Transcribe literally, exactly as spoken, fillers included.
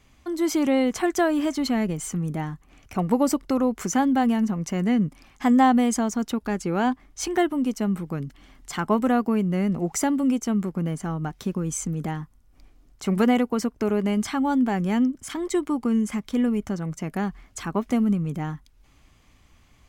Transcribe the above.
주시를 철저히 해주셔야겠습니다. 경부고속도로 부산 방향 정체는 한남에서 서초까지와 신갈분기점 부근, 작업을 하고 있는 옥산분기점 부근에서 막히고 있습니다. 중부내륙고속도로는 창원 방향 상주 부근 사 킬로미터 정체가 작업 때문입니다.